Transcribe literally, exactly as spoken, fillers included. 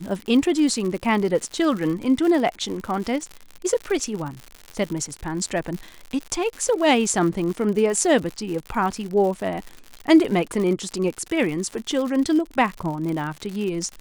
of introducing the candidate's children into an election contest is a pretty one," said Missus Panstreppon. "It takes away something from the acerbity of party warfare, and it makes an interesting experience for children to look back on in after years.